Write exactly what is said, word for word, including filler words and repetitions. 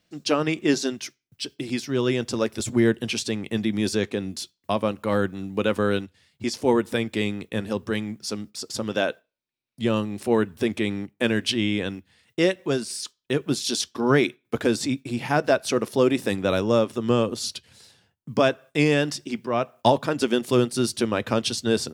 Johnny isn't, he's really into like this weird, interesting indie music and avant-garde and whatever, and he's forward-thinking, and he'll bring some some of that young, forward-thinking energy, and it was it was just great because he he had that sort of floaty thing that I love the most. But and he brought all kinds of influences to my consciousness